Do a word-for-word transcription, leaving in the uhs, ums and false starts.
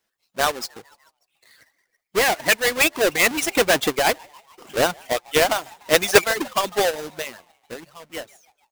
That was cool. Yeah, Henry Winkler, man, he's a convention guy. Yeah, yeah, and he's a very humble old man. Very humble. Yes.